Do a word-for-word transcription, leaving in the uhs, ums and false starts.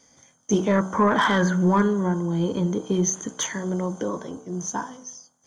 The airport has one runway and is the terminal building in size.